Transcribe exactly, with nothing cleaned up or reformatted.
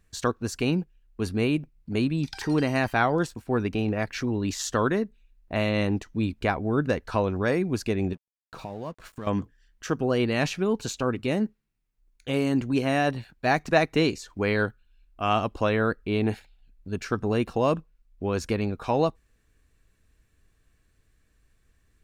start this game was made maybe two and a half hours before the game actually started. And we got word that Colin Ray was getting the call up from triple A Nashville to start again. And we had back-to-back days where uh, a player in the triple A club was getting a call up